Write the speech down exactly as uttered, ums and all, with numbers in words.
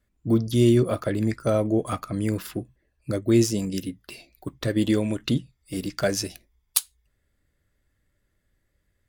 guggyeeyo akalimi kaagwo akamyufu nga gwezingiridde ku ttabi ly'omuti erikaze.